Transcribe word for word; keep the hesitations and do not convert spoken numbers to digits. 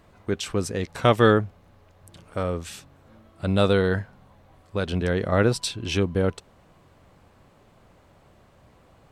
which was a cover of another legendary artist, Gilberto